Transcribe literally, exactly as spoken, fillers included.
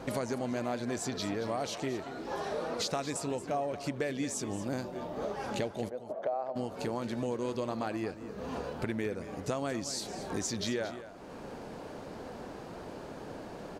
E fazer uma homenagem nesse dia. Eu acho que estar nesse local aqui belíssimo, né? Que é o Convento do Carmo, que é onde morou Dona Maria I. Então é isso. Esse dia